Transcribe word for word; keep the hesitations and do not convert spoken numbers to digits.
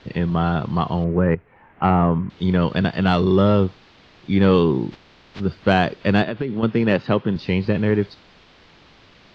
in my my own way. Um, you know, and and I love, you know, the fact, and I, I think one thing that's helping change that narrative